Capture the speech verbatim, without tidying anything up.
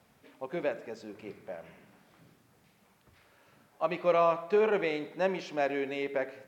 A következőképpen. Amikor a törvényt nem ismerő népek